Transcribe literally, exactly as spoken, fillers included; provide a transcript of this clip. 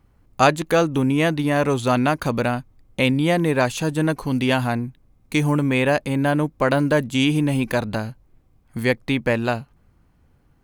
ਅੱਜ ਕੱਲ੍ਹ ਦੁਨੀਆ ਦੀਆਂ ਰੋਜ਼ਾਨਾ ਖ਼ਬਰਾਂ ਇੰਨੀਆਂ ਨਿਰਾਸ਼ਾਜਨਕ ਹੁੰਦੀਆਂ ਹਨ ਕੀ ਹੁਣ ਮੇਰਾ ਇਨ੍ਹਾਂ ਨੂੰ ਪੜ੍ਹਨ ਦਾ ਜੀਅ ਹੀ ਨਹੀਂ ਕਰਦਾ ਵਿਅਕਤੀ ਪਹਿਲਾ